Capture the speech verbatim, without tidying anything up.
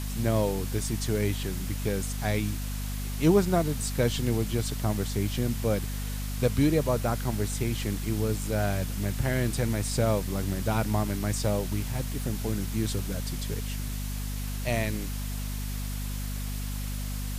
know the situation, because I it was not a discussion, it was just a conversation. But the beauty about that conversation, it was that my parents and myself, like my dad, mom, and myself, we had different point of views of that situation. And